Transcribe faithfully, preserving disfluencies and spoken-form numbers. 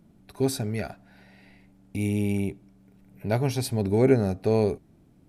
Tko sam ja? I nakon što sam odgovorio na to,